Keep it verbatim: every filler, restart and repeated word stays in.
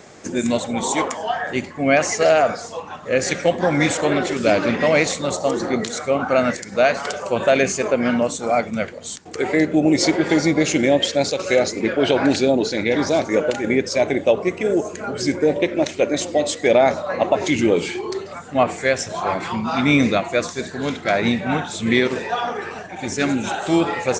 do nosso município e com essa, esse compromisso com a Natividade. Então é isso que nós estamos aqui buscando para a Natividade, fortalecer também o nosso agronegócio. Prefeito, o município fez investimentos nessa festa, depois de alguns anos sem realizar, a pandemia, etc e tal. O que, que o visitante, o que, que o natividadense pode esperar a partir de hoje? Uma festa linda, uma festa feita com muito carinho, com muito esmero. Fizemos tudo para